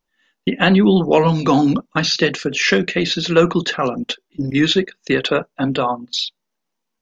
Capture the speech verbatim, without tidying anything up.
The annual Wollongong Eisteddfod showcases local talent in music, theatre and dance.